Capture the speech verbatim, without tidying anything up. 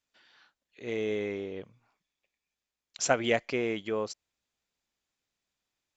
Eh, Sabía que ellos,